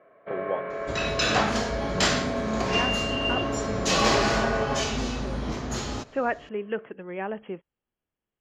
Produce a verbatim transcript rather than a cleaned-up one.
To actually look at the reality of